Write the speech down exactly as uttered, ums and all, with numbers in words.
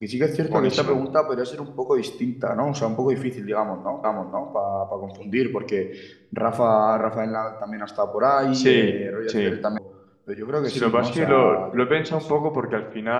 Y sí que es cierto que esta Buenísimo. pregunta podría ser un poco distinta, ¿no? O sea, un poco difícil, digamos, ¿no? Digamos, ¿no? Para confundir, porque Rafa, Rafael Nadal también ha estado por ahí, Sí, eh, Roger Federer sí. también. Pero yo creo que Sí, lo que sí, ¿no? O pasa es que lo, sea, lo he pensado un poco porque al final